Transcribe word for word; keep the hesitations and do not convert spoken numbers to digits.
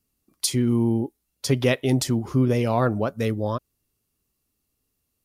to to get into who they are and what they want.